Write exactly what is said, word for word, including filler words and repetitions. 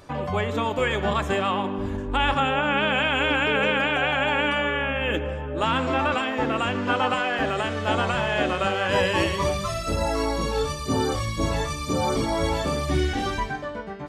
挥手对我笑，嘿嘿，啦啦啦啦啦啦啦啦啦啦啦啦啦啦。